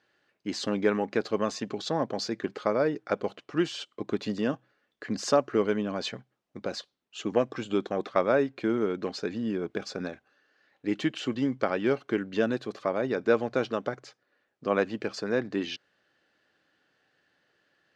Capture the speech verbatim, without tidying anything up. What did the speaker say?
Ils sont également quatre-vingt-six pour cent à penser que le travail apporte plus au quotidien qu'une simple rémunération. On passe souvent plus de temps au travail que euh, dans sa vie euh, personnelle. L'étude souligne par ailleurs que le bien-être au travail a davantage d'impact dans la vie personnelle des